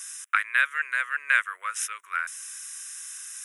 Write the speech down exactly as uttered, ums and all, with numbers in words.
I never, never, never was so glad.